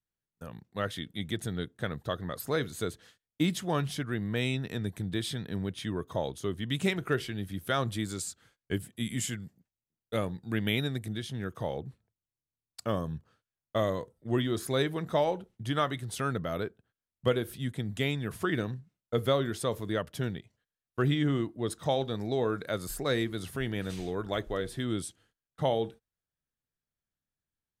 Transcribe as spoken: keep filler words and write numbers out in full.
um, well, actually, it gets into kind of talking about slaves. It says, each one should remain in the condition in which you were called. So if you became a Christian, if you found Jesus, if you should um, remain in the condition you're called. Um, uh, were you a slave when called? Do not be concerned about it. But if you can gain your freedom, avail yourself of the opportunity. For he who was called in the Lord as a slave is a free man in the Lord. Likewise, who is called